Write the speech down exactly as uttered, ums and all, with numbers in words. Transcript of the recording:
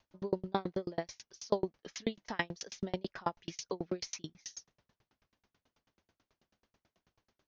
album nonetheless sold three times as many copies overseas.